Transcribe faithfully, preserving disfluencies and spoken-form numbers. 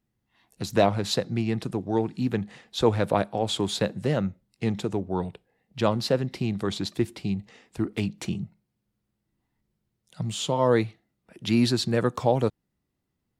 As thou hast sent me into the world, even so have I also sent them into the world. John seventeen, verses fifteen through eighteen. I'm sorry, but Jesus never called us